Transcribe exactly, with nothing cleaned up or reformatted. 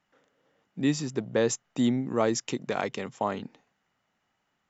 This IS The Best Steamed Rice Cake that I Can Find